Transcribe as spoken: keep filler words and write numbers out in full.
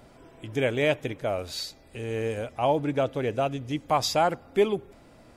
hidrelétricas, é, a obrigatoriedade de passar pelo